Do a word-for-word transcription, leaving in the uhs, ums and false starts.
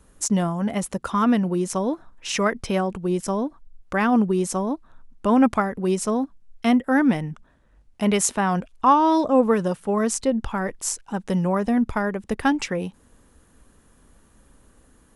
It's known as the common weasel, short-tailed weasel, brown weasel, Bonaparte weasel, and ermine, and is found all over the forested parts of the northern part of the country.